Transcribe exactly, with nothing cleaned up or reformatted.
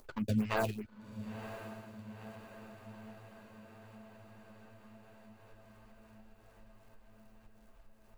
contaminar.